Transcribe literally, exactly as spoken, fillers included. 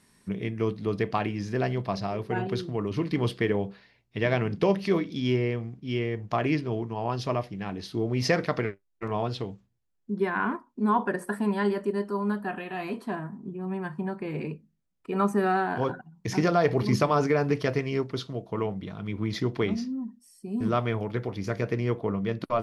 En los, los de París del año pasado fueron pues París. como los últimos, pero ella ganó en Tokio y en, y en París no, no avanzó a la final. Estuvo muy cerca, pero no avanzó. Ya, no, pero está genial, ya tiene toda una carrera hecha. Yo me imagino que, que no se va a... No, es que ella a- es la deportista más grande que ha tenido pues como Colombia, a mi juicio pues. Ah, Es sí. la mejor deportista que ha tenido Colombia en toda